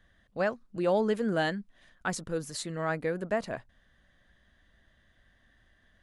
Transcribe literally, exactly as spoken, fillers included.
Well, we all live and learn. I suppose the sooner I go, the better.